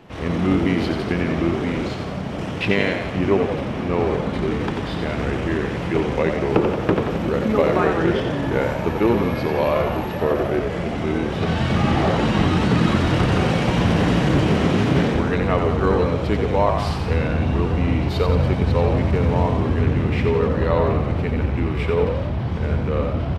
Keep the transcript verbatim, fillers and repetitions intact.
in movies, it's been in movies. You can't, you don't know it until you stand right here and feel the bike over, wrecked by electricity. Yeah, the building's alive, it's part of it, it moves. We're going to have a girl in the ticket box, and we'll be selling tickets all weekend long. We're going to do a show every hour that we can do a show. And uh,